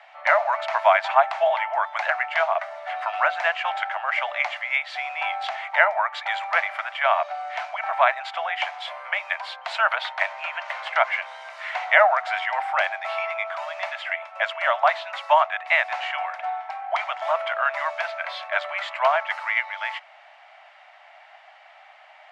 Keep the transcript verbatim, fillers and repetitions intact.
Airworks provides high-quality work with every job. From residential to commercial H V A C needs, Airworks is ready for the job. We provide installations, maintenance, service, and even construction. Airworks is your friend in the heating and cooling industry, as we are licensed, bonded, and insured. We would love to earn your business as we strive to create relationships.